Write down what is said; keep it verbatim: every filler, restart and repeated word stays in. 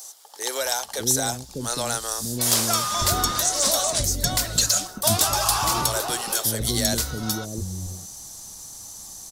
Et voilà, comme et ça, comme main ça. dans la main. main, dans la main. Dans la bonne humeur familiale.